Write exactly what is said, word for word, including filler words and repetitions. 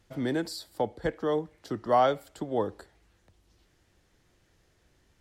minutes for Pedro to drive to work.